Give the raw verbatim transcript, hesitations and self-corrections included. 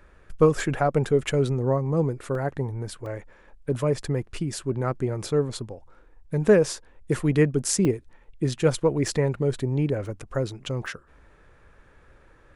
Both should happen to have chosen the wrong moment for acting in this way. Advice to make peace would not be unserviceable. And this, if we did but see it, is just what we stand most in need of at the present juncture.